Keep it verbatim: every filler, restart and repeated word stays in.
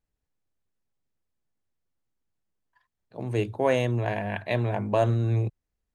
Công việc của em là em làm bên